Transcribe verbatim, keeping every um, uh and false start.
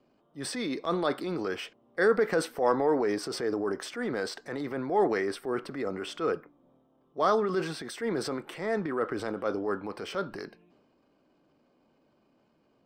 You see, unlike English, Arabic has far more ways to say the word extremist and even more ways for it to be understood. While religious extremism can be represented by the word mutashaddid,